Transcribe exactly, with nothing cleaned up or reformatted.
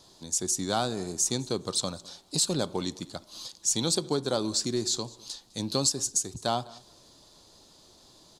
necesidades de cientos de personas. Eso es la política. Si no se puede traducir eso, entonces se está